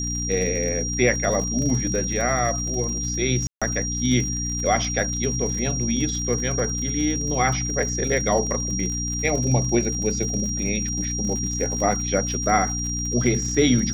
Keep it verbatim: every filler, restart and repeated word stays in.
é, ter aquela dúvida de, ah, pô, não sei, será que aqui, eu acho que aqui eu tô vendo isso, tô vendo aquilo e não acho que vai ser legal para comer. Tem alguma coisa que você, como cliente, costuma observar que já te dá um receio de